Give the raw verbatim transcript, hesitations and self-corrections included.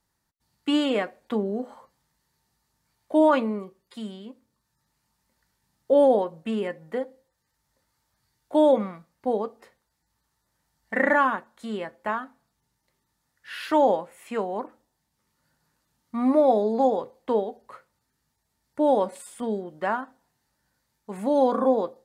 петух, коньки, обед, компот, ракета, шофер, молоток, посуда, ворот.